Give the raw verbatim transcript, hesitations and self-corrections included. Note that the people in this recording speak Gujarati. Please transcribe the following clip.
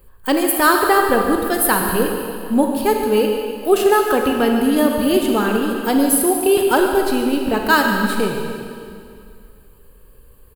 અને સાગના પ્રભુત્વ સાથે મુખ્યત્વે ઉષ્ણકટિબંધીય ભેજવાળી અને સૂકી અલ્પજીવી પ્રકારની છે.